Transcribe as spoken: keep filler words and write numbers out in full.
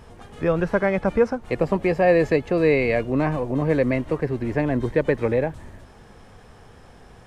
¿De dónde sacan estas piezas? Estas son piezas de desecho de algunas, algunos elementos que se utilizan en la industria petrolera.